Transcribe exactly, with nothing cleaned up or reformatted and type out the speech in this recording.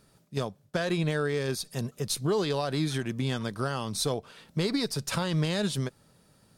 you know, bedding areas, and it's really a lot easier to be on the ground. So maybe it's a time management